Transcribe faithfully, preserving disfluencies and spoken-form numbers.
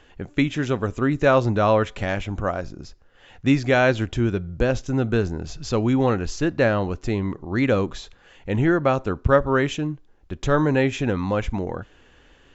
and features over three thousand dollars cash and prizes. These guys are two of the best in the business, so we wanted to sit down with Team Reed Oaks and hear about their preparation, determination, and much more.